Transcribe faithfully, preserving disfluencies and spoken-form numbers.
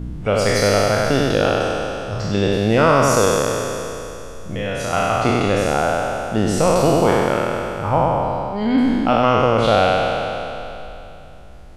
proses relasi ya blir nyanser med artiklar så här, Lisa och två är jaha, mm. att man får så här